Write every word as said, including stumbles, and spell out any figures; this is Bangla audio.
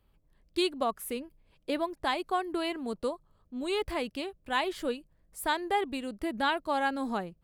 কিকবক্সিং এবং তাই কওন দোয়ের মতো মুয়াই থাইকে প্রায়শই সান্দার বিরুদ্ধে দাঁড় করানো হয়।